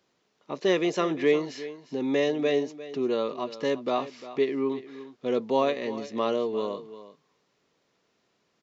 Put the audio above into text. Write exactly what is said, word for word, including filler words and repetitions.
After having some drinks, the man went to the upstairs bath bedroom where the boy and his mother were.